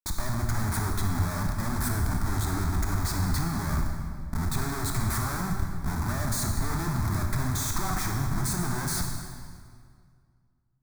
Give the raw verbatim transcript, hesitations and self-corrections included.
and the twenty fourteen grant and the full proposal of the twenty seventeen grant. The materials confirm the grant supported the construction, listen to this,